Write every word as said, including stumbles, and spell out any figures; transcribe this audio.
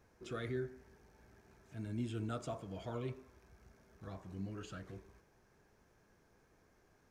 It's right here. And then these are nuts off of a Harley or off of a motorcycle.